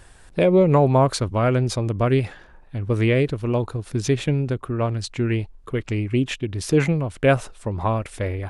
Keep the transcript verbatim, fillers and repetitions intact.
There were no marks of violence on the body, and with the aid of a local physician, the coroner's jury quickly reached a decision of death from heart failure.